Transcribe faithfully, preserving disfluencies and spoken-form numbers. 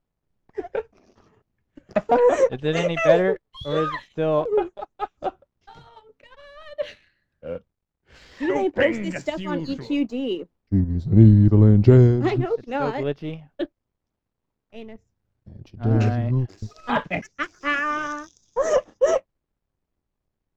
Is it any better, or is it still? Oh God! Do they post this stuff on E Q D? She's an evil engine. I hope it's not. So glitchy. Anus. All right.